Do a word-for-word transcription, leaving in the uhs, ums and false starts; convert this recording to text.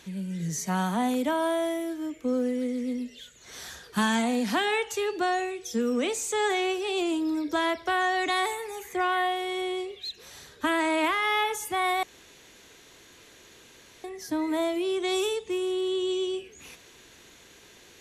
Side of a bush, I heard two birds whistling, the blackbird and the thrush. I asked them, so maybe they be